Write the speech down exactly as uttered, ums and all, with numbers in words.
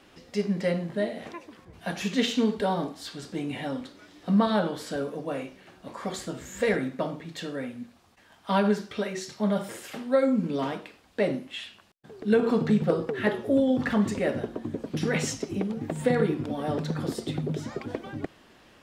It didn't end there. A traditional dance was being held a mile or so away across the very bumpy terrain. I was placed on a throne-like bench. Local people had all come together, dressed in very wild costumes.